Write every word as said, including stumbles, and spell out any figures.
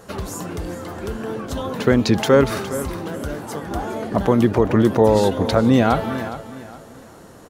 twenty twelve. Hapo ndipo tulipokutania